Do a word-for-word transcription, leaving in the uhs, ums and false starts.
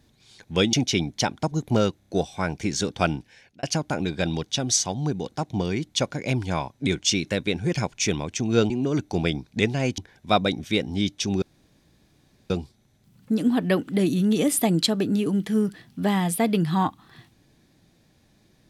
Với chương trình Chạm tóc ước mơ của Hoàng Thị Diệu Thuần đã trao tặng được gần một trăm sáu mươi bộ tóc mới cho các em nhỏ điều trị tại Viện Huyết học Truyền máu Trung ương. Những nỗ lực của mình đến nay và Bệnh viện Nhi Trung ương. Những hoạt động đầy ý nghĩa dành cho bệnh nhi ung thư và gia đình họ